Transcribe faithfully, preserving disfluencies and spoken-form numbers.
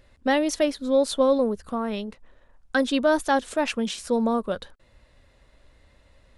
Mary's face was all swollen with crying, and she burst out afresh when she saw Margaret.